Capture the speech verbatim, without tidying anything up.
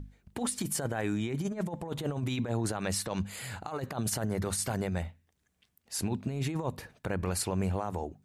Pustiť sa dajú jedine v oplotenom výbehu za mestom, ale tam sa nedostaneme. Smutný život, prebleslo mi hlavou.